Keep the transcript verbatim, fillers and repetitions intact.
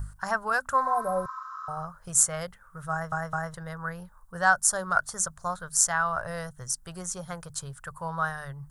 "I have worked all my days," he said, revived to memory, "without so much as a plot of sour earth as big as your handkerchief to call my own.